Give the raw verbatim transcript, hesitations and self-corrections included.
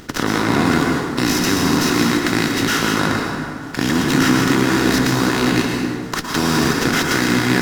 Кто это? Кто это?